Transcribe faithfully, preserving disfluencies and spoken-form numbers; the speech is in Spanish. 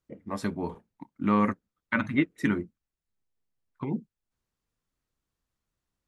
No se pudo. Los Karate Kid sí lo vi. ¿Cómo?